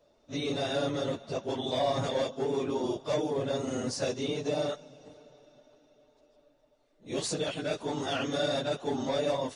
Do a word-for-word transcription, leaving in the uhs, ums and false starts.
الذين آمنوا اتقوا الله وقولوا قولا سديدا يصلح لكم أعمالكم ويغفر